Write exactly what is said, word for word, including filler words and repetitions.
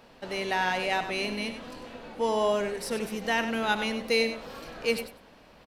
De la E A P N por solicitar nuevamente